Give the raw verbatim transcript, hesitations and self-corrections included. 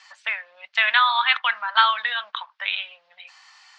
หนังสือ journal ให้คนมาเล่าเรื่องของตัวเองอะไร